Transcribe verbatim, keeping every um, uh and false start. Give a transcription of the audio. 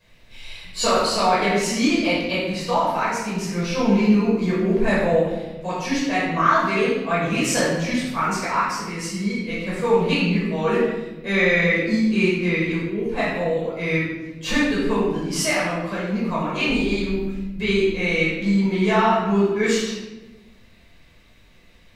Så, så jeg vil sige, at, at vi står faktisk i en situation lige nu i Europa, hvor, hvor Tyskland meget vel, og i det hele taget den tysk-franske akse, vil jeg sige, kan få en helt ny rolle øh, i et øh, Europa, hvor øh, tyngdepunktet, især når Ukraine kommer ind i E U, vil øh, blive mere mod øst.